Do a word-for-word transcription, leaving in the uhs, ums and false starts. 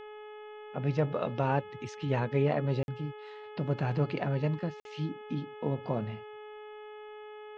अभी जब बात इसकी आ गई है अमेजन की, तो बता दो कि अमेजन का सीईओ कौन है?